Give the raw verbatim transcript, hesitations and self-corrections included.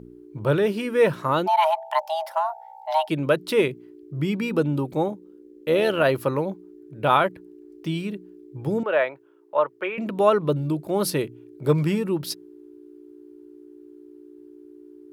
भले ही वे हानिरहित प्रतीत हों, लेकिन बच्चे बीबी बंदूकों, एयर राइफ़लों, डार्ट, तीर, बूमरैंग और पेंटबॉल बंदूकों से गंभीर रूप से